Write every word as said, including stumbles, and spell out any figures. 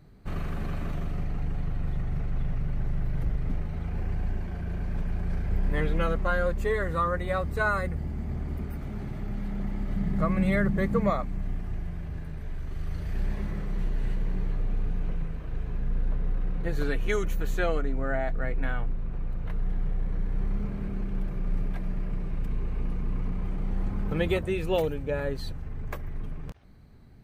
There's another pile of chairs already outside. Coming here to pick them up. This is a huge facility we're at right now. Let me get these loaded, guys.